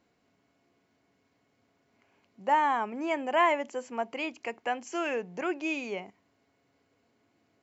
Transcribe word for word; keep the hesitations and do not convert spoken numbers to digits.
да мне нравится смотреть как танцуют другие